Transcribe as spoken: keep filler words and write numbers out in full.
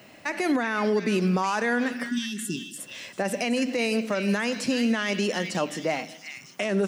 Second round will be modern classics. That's anything from nineteen ninety until today. And the